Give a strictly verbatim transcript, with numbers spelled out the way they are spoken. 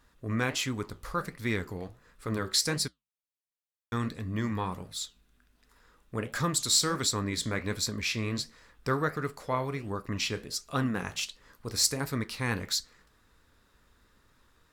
will match you with the perfect vehicle from their extensive owned and new models. When it comes to service on these magnificent machines, their record of quality workmanship is unmatched, with a staff of mechanics